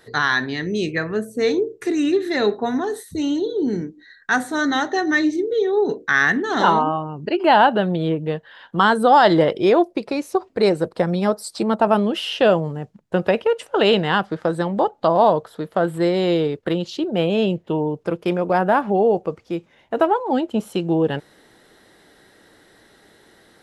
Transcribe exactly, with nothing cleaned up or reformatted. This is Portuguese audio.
Ah, minha amiga, você é incrível. Como assim? A sua nota é mais de mil. Ah, não. Ah, obrigada, amiga. Mas olha, eu fiquei surpresa, porque a minha autoestima estava no chão, né? Tanto é que eu te falei, né? Ah, fui fazer um botox, fui fazer preenchimento, troquei meu guarda-roupa, porque eu estava muito insegura.